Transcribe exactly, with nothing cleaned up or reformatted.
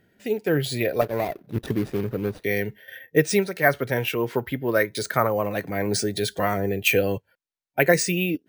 I think there's yeah, like a lot to be seen from this game. It seems like it has potential for people that just kind of want to like mindlessly just grind and chill. Like I see